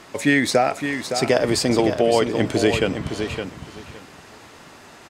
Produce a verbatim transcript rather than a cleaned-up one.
Fuse that, fuse that to get every single board in position. In position.